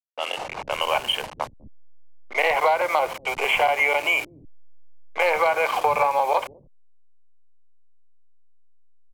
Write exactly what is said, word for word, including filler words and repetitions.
دانشجویان و بلوچستان. محور مسعود شریانی، محور خرم‌آباد